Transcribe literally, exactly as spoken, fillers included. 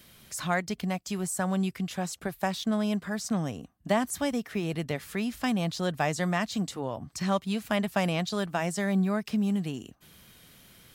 It's hard to connect you with someone you can trust professionally and personally. That's why they created their free financial advisor matching tool to help you find a financial advisor in your community.